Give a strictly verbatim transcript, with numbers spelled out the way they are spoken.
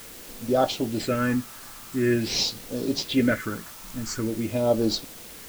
The actual design is, it's geometric. And so what we have is